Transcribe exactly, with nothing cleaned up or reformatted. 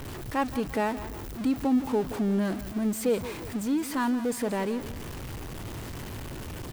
कार्तिका दीपमखौ खुंनो मोनसे जि सान बोसोरारि